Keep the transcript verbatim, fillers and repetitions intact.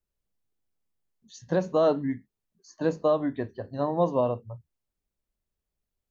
Stres daha büyük. Stres daha büyük etken. İnanılmaz baharatlı.